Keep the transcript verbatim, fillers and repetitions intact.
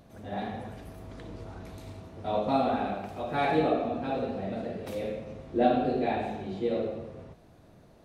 นะเราเข้ามาเอาค่าที่เราเอาค่าตัวไหนมาใส่ f แล้วมันคือการ initial